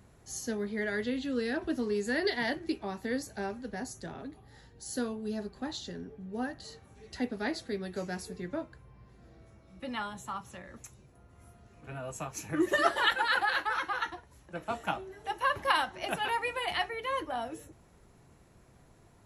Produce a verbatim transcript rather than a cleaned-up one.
So we're here at R J Julia with Eliza and Ed, the authors of The Best Dog. So we have a question. What type of ice cream would go best with your book? Vanilla soft serve. Vanilla soft serve. The pup cup. The pup cup. It's what everybody, every dog loves.